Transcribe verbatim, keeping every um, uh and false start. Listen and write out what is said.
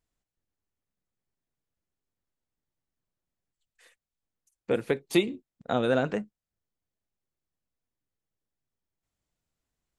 Perfecto, sí, adelante.